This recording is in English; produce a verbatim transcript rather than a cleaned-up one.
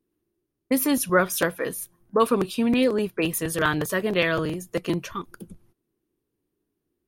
This is rough surface, built from accumulated leaf bases around the secondarily thickened trunk.